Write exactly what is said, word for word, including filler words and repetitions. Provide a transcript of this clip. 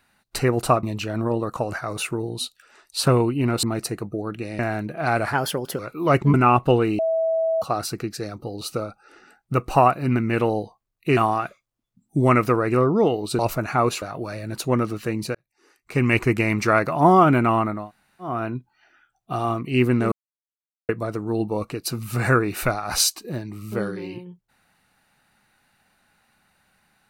tabletop in general are called house rules. So, you know, you might take a board game and add a house rule to it. Like Monopoly, classic examples, the the pot in the middle is not one of the regular rules. It's often house that way, and it's one of the things that can make the game drag on and on and on and on, um, even though by the rule book, it's very fast and very... Mm-hmm.